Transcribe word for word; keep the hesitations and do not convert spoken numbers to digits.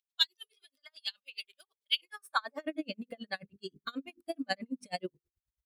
పంతొమ్మిది వందల యాభై ఏడులో రెండో సాధారణ ఎన్నికల నాటికి అంబేద్కర్ మరణించారు.